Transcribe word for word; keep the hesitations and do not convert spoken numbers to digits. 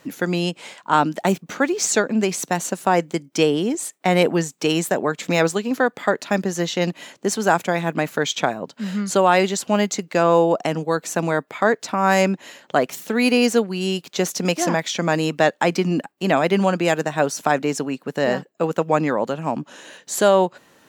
for me. Um, I'm pretty certain they specified the days, and it was days that worked for me. I was looking for a part-time position. This was after I had my first child. Mm-hmm. So I just wanted to go and work somewhere part-time, like three days a week, just to make yeah. some extra money. But I didn't, you know, I didn't want to be out of the house five days a week with a yeah. with a one-year-old at home. So